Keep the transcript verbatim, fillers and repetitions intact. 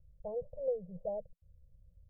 Thanks to Lazy Set.